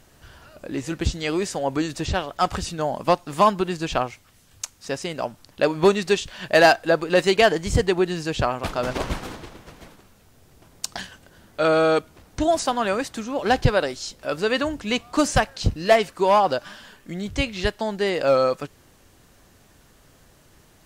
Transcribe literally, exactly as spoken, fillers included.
Les Zulpechinni russes ont un bonus de charge impressionnant, vingt, vingt bonus de charge. C'est assez énorme. La bonus de elle a, la, la vieille garde a dix-sept de bonus de charge hein, quand même. Euh, pour concernant les Russes, toujours la cavalerie. Euh, vous avez donc les Cossacks Life Guard, unité que j'attendais. Euh,